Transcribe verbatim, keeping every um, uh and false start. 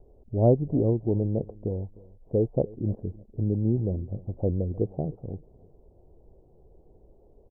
Why did the old woman next door show such interest in the new member of her neighbour's household?